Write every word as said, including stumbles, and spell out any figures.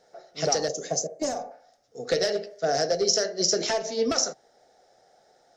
حتى لا تحاسب بها. وكذلك فهذا ليس ليس الحال في مصر.